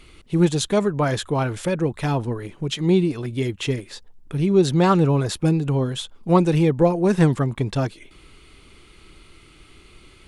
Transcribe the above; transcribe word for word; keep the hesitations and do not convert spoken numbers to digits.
He was discovered by a squad of federal cavalry, which immediately gave chase, but he was mounted on a splendid horse, one that he had brought with him from Kentucky.